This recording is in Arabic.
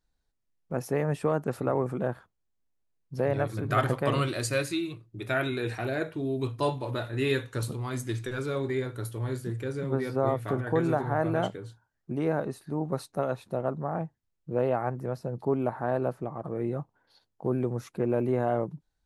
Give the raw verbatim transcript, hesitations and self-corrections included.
بس هي مش وقت في الاول وفي الاخر، زي يعني نفس انت عارف القانون الحكايه. الاساسي بتاع الحالات، وبتطبق بقى ديت كاستمايزد لكذا وديت كاستمايزد لكذا وديت ينفع بالظبط، عليها كذا لكل ودي ما ينفعلهاش حاله كذا. ليها اسلوب اشتغل اشتغل معاه. زي عندي مثلا كل حاله في العربيه، كل مشكله ليها